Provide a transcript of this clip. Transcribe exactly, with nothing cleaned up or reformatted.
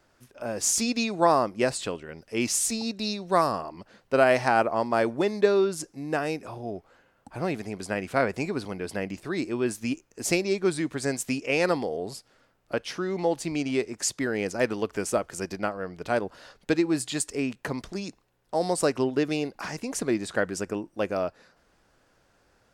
a C D ROM. Yes, children, a C D ROM that I had on my Windows nine. Oh, I don't even think it was ninety-five. I think it was Windows ninety-three. It was the San Diego Zoo presents The Animals, a true multimedia experience. I had to look this up because I did not remember the title, but it was just a complete, almost like living. I think somebody described it as like a like a